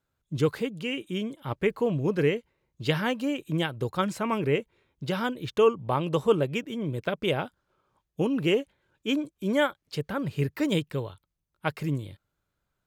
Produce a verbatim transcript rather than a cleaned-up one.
ᱡᱚᱠᱷᱮᱡ ᱜᱮ ᱤᱧ ᱟᱯᱮ ᱠᱚ ᱢᱩᱫᱽᱨᱮ ᱡᱟᱦᱟᱸᱭ ᱜᱮ ᱤᱧᱟᱹᱜ ᱫᱳᱠᱟᱱ ᱥᱟᱢᱟᱝ ᱨᱮ ᱡᱟᱦᱟᱱ ᱥᱴᱚᱞ ᱵᱟᱝ ᱫᱚᱦᱚ ᱞᱟᱹᱜᱤᱫ ᱤᱧ ᱢᱮᱛᱟ ᱯᱮᱭᱟ ᱩᱱᱜᱮ ᱤᱧ ᱤᱧᱟᱹᱜ ᱪᱮᱛᱟᱱ ᱦᱤᱨᱠᱷᱟᱹᱧ ᱟᱹᱭᱠᱟᱹᱣᱟ ᱾ (ᱟᱹᱠᱷᱨᱤᱧᱤᱭᱟᱹ)